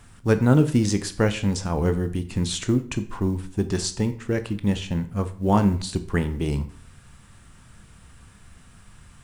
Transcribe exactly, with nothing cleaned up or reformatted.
Let none of these expressions, however, be construed to prove the distinct recognition of one Supreme Being.